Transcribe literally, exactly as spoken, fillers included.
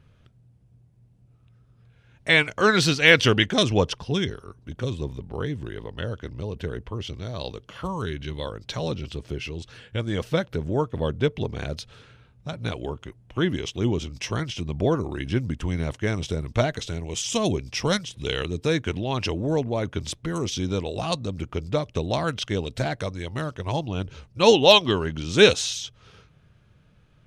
And Ernest's answer, because what's clear, because of the bravery of American military personnel, the courage of our intelligence officials, and the effective work of our diplomats, that network previously was entrenched in the border region between Afghanistan and Pakistan, was so entrenched there that they could launch a worldwide conspiracy that allowed them to conduct a large-scale attack on the American homeland, no longer exists.